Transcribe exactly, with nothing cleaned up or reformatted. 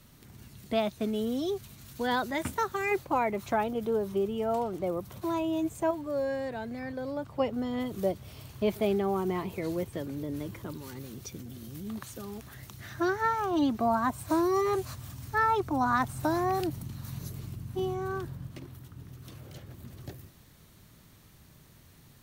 Bethany. Well, that's the hard part of trying to do a video. They were playing so good on their little equipment, but if they know I'm out here with them, then they come running to me. So, hi, Blossom. Hi, Blossom. Yeah.